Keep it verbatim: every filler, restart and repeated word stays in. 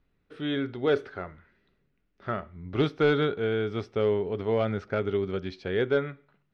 Sheffield West Ham. Ha, Brewster y, został odwołany z kadry U dwadzieścia jeden.